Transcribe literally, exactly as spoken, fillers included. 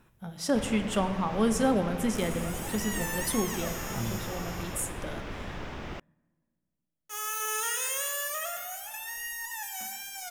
呃社区中哈，或者是我们自己的邻，就是我们的驻点，就是我们彼此的。